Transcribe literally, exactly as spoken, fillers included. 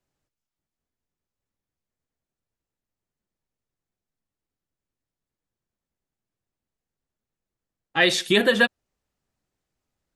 A esquerda já